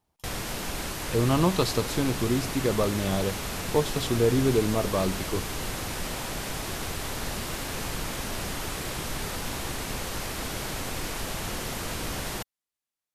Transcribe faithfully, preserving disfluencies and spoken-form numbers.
È una nota stazione turistica balneare, posta sulle rive del Mar Baltico.